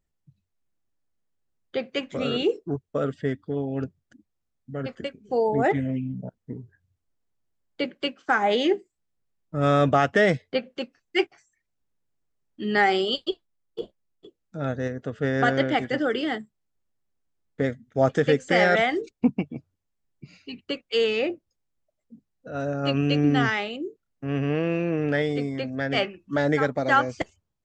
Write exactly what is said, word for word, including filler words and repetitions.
टिक tick three, ऊपर ऊपर फेंको और टिक बढ़ते टिक फोर, नीचे नहीं आती। टिक टिक फाइव, अ, बातें। टिक टिक सिक्स। नहीं, अरे तो बातें फेंकते फिर थोड़ी है। फेंक बातें टिक फेंकते हैं यार। सेवन, टिक टिक एट, टिक टिक अम्म, नाइन, हम्म, टिक नहीं टिक मैं नहीं टेन। मैं नहीं कर स्टॉप पा रहा स्टॉप। गैस।